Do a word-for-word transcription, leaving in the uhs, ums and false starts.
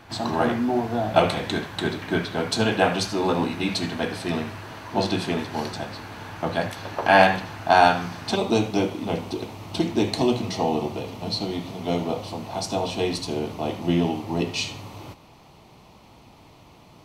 So I'm putting more there. Okay, good, good, good. Go turn it down just to the level you need to to make the feeling, positive feelings more intense. Okay, and um, turn up the, the you know, tweak the color control a little bit. You know, so you can go from pastel shades to like real rich